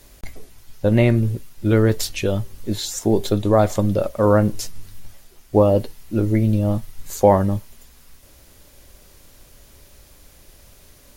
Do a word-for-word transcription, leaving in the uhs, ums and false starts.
The name Luritja is thought to derive from the Arrernte word "lurinya", "foreigner".